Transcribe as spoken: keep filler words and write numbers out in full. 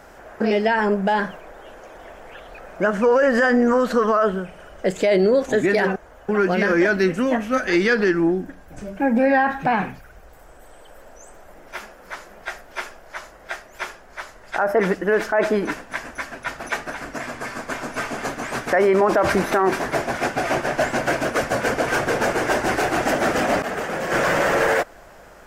Mais là, en bas. La forêt des animaux sauvages. Est-ce qu'il y a un ours? Est-ce qu'il y a... Pour le voilà. dire, il y a des ours et il y a des loups. Des lapins. Ah, c'est le, le train qui... Ça y est, il monte en puissance.